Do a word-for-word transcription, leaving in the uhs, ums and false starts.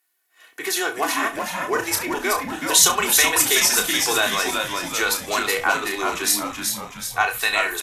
Because you're like, what happened? Where did these people go? There's so many famous cases of people that like just one day out of the blue, just out of thin air, just